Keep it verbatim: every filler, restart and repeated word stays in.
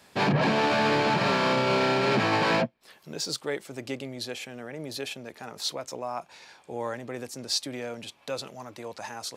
And this is great for the gigging musician or any musician that kind of sweats a lot, or anybody that's in the studio and just doesn't want to deal with the hassle